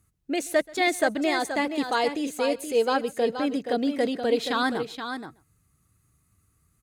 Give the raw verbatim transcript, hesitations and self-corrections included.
में सच्चैं सभनें आस्तै किफायती सेह्त सेवा विकल्पें दी कमी करी परेशान आं।